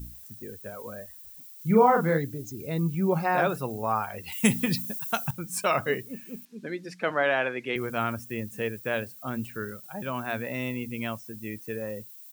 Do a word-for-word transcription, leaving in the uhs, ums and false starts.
to do it that way. You are very busy, and you have... That was a lie. I'm sorry. Let me just come right out of the gate with honesty and say that that is untrue. I don't have anything else to do today